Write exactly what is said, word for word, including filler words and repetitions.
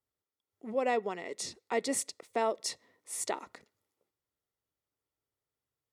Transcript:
what I wanted. I just felt stuck.